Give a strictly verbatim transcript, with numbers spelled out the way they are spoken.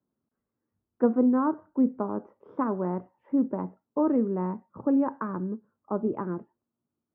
Gofynnodd gwybod llawer rhywbeth o rywle chwilio am oddi ar.